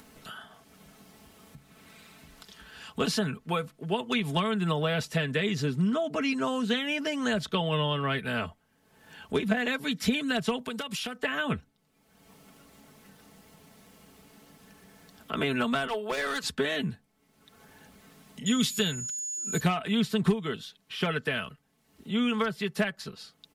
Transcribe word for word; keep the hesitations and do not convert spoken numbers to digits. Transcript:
Listen, what we've learned in the last ten days is nobody knows anything that's going on right now. We've had every team that's opened up shut down. I mean, no matter where it's been. Houston, the Houston Cougars shut it down. University of Texas